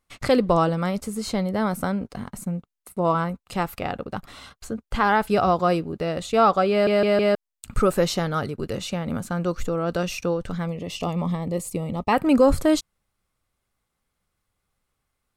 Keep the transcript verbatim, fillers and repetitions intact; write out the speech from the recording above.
خیلی باحاله. من یه چیزی شنیدم اصلا اصلا واقعا کف کرده بودم. مثلا طرف یه آقایی بودش، یه آقای پروفشنالی بودش، یعنی مثلا دکترا داشت و تو همین رشته‌های مهندسی و اینا. بعد میگفتش